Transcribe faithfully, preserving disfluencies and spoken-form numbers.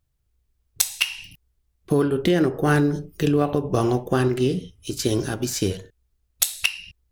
Pol lutino kwan gilwoko bongo kwangi i ceng abicel.